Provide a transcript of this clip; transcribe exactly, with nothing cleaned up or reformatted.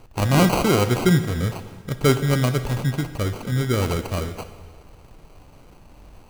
I'm not sure the sinfulness of placing another passenger's place in the Zerdo post.